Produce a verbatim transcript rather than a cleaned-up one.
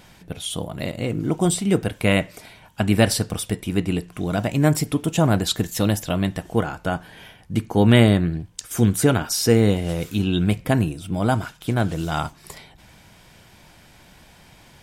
persone, e lo consiglio perché ha diverse prospettive di lettura. Beh, innanzitutto c'è una descrizione estremamente accurata di come funzionasse il meccanismo, la macchina della